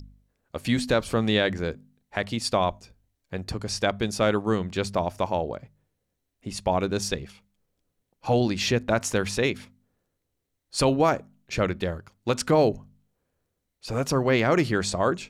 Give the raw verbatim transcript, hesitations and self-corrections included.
A few steps from the exit, Hecky stopped and took a step inside a room just off the hallway. He spotted a safe. Holy shit, that's their safe. So what? Shouted Derek. Let's go. So that's our way out of here, Sarge.